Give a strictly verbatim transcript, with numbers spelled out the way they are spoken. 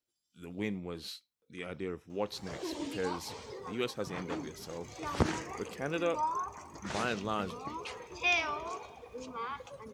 the win was the idea of what's next, because the U S has the N W S L, but Canada, by and large,